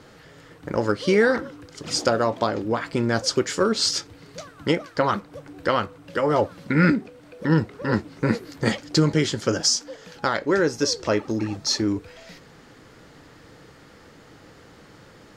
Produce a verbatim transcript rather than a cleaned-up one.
And over here, let's start out by whacking that switch first. Yep, come on. Come on. Go, go. Mm, mm, mm, mm. Eh, too impatient for this. Alright, where does this pipe lead to?